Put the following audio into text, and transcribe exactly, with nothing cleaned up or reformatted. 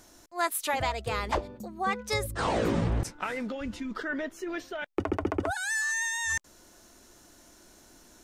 Let's try that again. What does... I am going to commit suicide.